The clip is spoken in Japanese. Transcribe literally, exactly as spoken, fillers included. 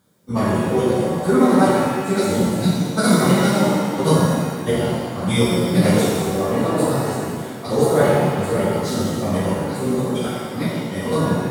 まあ、車の前に生活するんですね。だからアメリカのほとんどの例がニューヨークで大都市のアメリカのそうなんですね。あとオーストラリア、オーストラリアの地のアメリカのそういうところ以外ね、ほとんど